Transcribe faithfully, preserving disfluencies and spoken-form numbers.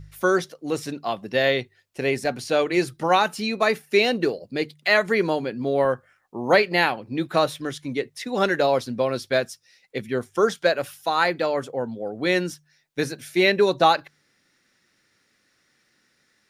First listen of the day. Today's episode is brought to you by FanDuel. Make every moment more. Right now, new customers can get two hundred dollars in bonus bets if your first bet of five dollars or more wins. Visit FanDuel dot com.